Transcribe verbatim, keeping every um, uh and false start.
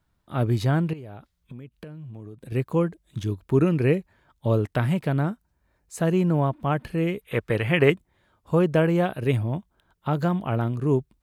ᱚᱵᱷᱤᱡᱟᱱ ᱨᱮᱭᱟᱜ ᱢᱤᱫᱴᱟᱝ ᱢᱩᱲᱩᱫ ᱨᱮᱠᱚᱨᱰ ᱡᱩᱜᱚᱯᱩᱨᱟᱱ ᱨᱮ ᱚᱞ ᱛᱟᱦᱮᱸ ᱠᱟᱱᱟ ᱾ ᱥᱟᱹᱨᱤ, ᱱᱚᱣᱟ ᱯᱟᱴᱷ ᱨᱮ ᱮᱯᱮᱨᱦᱮᱰᱮᱡ ᱦᱳᱭ ᱫᱟᱲᱮᱭᱟᱜ ᱨᱮᱦᱚᱸ ᱟᱜᱟᱢ ᱟᱲᱟᱝ ᱨᱩᱯ